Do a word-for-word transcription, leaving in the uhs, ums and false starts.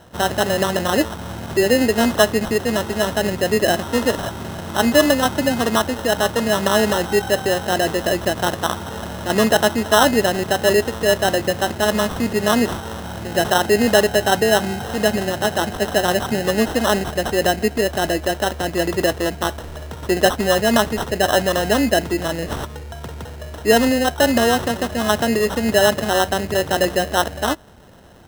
nasional seiring dengan stasiun kereta nasional akan menjadi diarahkan. Anda mengatakan hormati siasatan yang mahu maju secara D K I Jakarta. Namun kata kita dinamika politik secara Jakarta masih dinamis. Hingga saat ini dari P K B yang sudah menyatakan secara resmi mengusung Anies Baswedan di Pilkada Jakarta dua ribu dua puluh empat, sehingga sebenarnya masih sekedar angan-angan dan dinamis. Dia mengingatkan bahwa sosok yang akan diusung dalam perhelatan Pilkada Jakarta